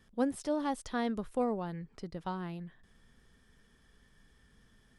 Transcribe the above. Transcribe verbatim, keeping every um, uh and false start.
One still has time before one to divine.